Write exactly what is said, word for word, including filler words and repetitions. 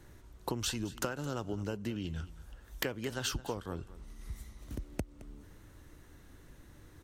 com si dubtara de la bondat divina, que havia de socórrer-lo.